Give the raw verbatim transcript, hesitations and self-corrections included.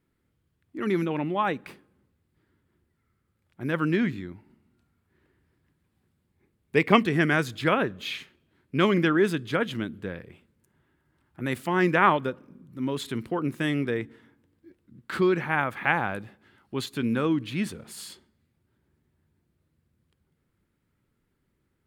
You don't even know what I'm like. I never knew you. They come to him as judge, knowing there is a judgment day. And they find out that the most important thing they could have had was to know Jesus.